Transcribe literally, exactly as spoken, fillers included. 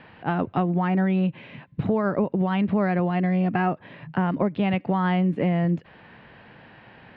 a, a winery pour, wine pour at a winery about um, organic wines and